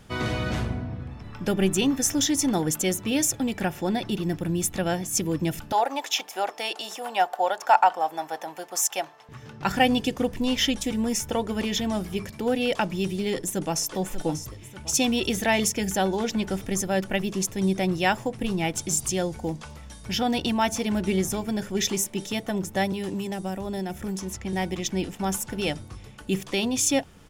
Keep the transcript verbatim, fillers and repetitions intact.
Добрый день, вы слушаете новости эс би эс, у микрофона Ирина Бурмистрова. Сегодня вторник, четвёртого июня. Коротко о главном в этом выпуске. Охранники крупнейшей тюрьмы строгого режима в Виктории объявили забастовку. Семьи израильских заложников призывают правительство Нетаньяху принять сделку. Жены и матери мобилизованных вышли с пикетом к зданию Минобороны на Фрунзенской набережной в Москве. И в теннисе